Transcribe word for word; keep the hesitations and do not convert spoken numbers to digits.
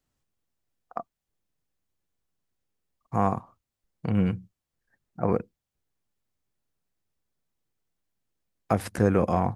اه. امم. او افتله اه.